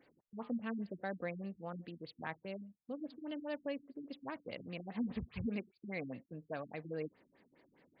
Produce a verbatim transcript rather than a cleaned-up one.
Oftentimes, if our brains want to be distracted, we'll just find another place to be distracted. I mean, I have the same experience, and so I really